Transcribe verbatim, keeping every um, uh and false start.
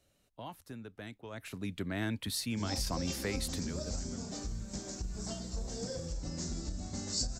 Often the bank will actually demand to see my sunny face to know that I'm